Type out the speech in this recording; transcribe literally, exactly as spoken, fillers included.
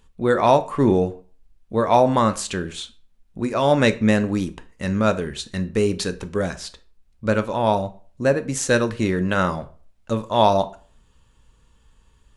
We're all cruel. We're all monsters. We all make men weep, and mothers, and babes at the breast. But of all, let it be settled here now, of all,